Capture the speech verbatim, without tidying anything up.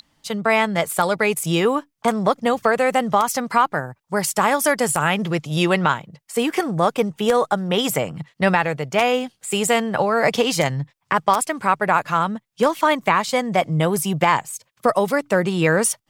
brand that celebrates you? Then look no further than Boston Proper, where styles are designed with you in mind, so you can look and feel amazing, no matter the day, season, or occasion. At boston proper dot com, you'll find fashion that knows you best. For over thirty years,